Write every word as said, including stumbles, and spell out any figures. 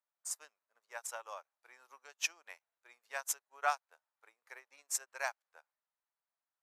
sfânt în viața lor, prin rugăciune, prin viață curată, prin credință dreaptă.